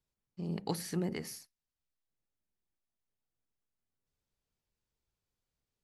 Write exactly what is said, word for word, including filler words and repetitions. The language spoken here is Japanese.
えーおすすめです。